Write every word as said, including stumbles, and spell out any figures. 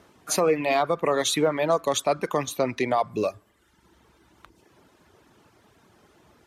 S'alineava progressivament al costat de Constantinoble.